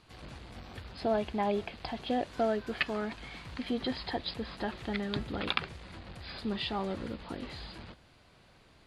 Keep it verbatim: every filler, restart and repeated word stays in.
So like now you could touch it, but like before, if you just touch the stuff, then it would like smush all over the place.